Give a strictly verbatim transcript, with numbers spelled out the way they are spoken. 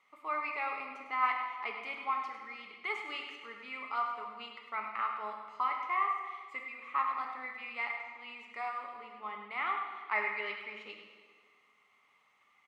Before we go into that, I did want to read this week's review of the week from Apple Podcasts. So if you haven't left a review yet, please go leave one now. I would really appreciate